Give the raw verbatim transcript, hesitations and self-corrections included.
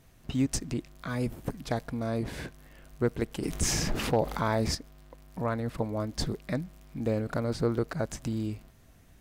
Built the ith jackknife replicates for i's running from one to n. Then we can also look at the